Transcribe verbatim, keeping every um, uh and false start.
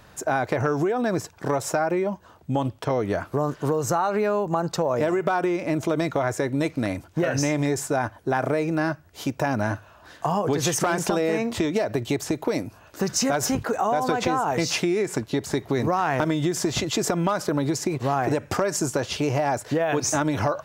Uh, okay, her real name is Rosario Montoya. Ro Rosario Montoya. Everybody in flamenco has a nickname. Yes. Her name is uh, La Reina Gitana. Oh, which does this translates to, yeah, the Gypsy Queen. The Gypsy Queen. Oh, that's my gosh. She is a Gypsy Queen. Right. I mean, you see, she, she's a monster. I mean, you see right. the presence that she has. Yes. With, I mean, her